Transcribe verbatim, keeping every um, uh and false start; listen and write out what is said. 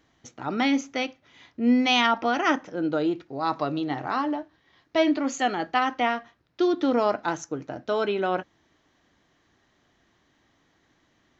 Acest amestec, neapărat îndoit cu apă minerală, pentru sănătatea tuturor ascultătorilor